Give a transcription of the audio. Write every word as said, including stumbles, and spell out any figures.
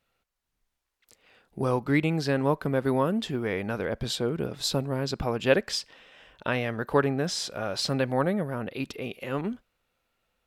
Well, greetings and welcome everyone to another episode of Sunrise Apologetics. I am recording this uh, Sunday morning around eight a.m.